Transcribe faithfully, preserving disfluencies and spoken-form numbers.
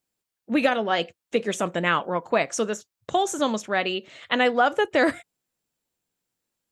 we got to like figure something out real quick. So this pulse is almost ready. And I love that they're